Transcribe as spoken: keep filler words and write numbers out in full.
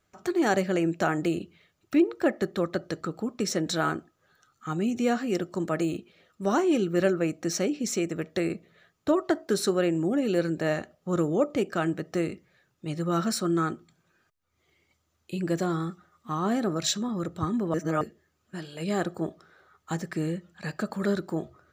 அத்தனை அறைகளையும் தாண்டி பின்கட்டு தோட்டத்துக்கு கூட்டி சென்றான். அமைதியாக இருக்கும்படி வாயில் விரல் வைத்து சைகை செய்துவிட்டு தோட்டத்து சுவரின் மூலையில் இருந்த ஒரு ஓட்டை காண்பித்து மெதுவாக சொன்னான், இங்கே தான் ஆயிரம் வருஷமாக ஒரு பாம்பு வாழ்ந்துறாள். வெள்ளையாக இருக்கும், அதுக்கு ரெக்க கூட இருக்கும்.